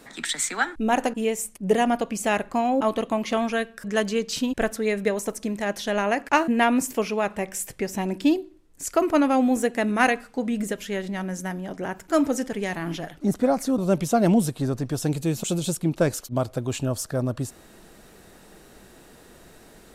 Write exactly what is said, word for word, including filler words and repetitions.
i przesyłam. Marta jest dramatopisarką, autorką książek dla dzieci, pracuje w Białostockim Teatrze Lalek, a nam stworzyła tekst piosenki. Skomponował muzykę Marek Kubik, zaprzyjaźniony z nami od lat, kompozytor i aranżer. Inspiracją do napisania muzyki do tej piosenki to jest przede wszystkim tekst. Marta Gośniowska napisała.